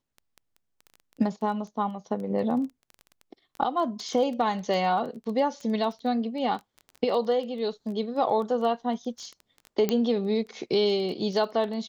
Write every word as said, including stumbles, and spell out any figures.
Mesela nasıl anlatabilirim? Ama şey bence ya, bu biraz simülasyon gibi ya. Bir odaya giriyorsun gibi ve orada zaten hiç dediğin gibi büyük e, icatlardan